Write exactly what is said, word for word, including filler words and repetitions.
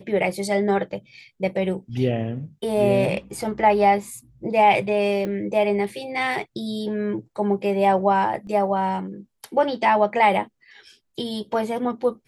Piura, eso es el norte de Perú. Bien, Eh, bien. son playas de, de- de arena fina y mm, como que de agua, de agua mm, bonita, agua clara. Y pues es muy, pu-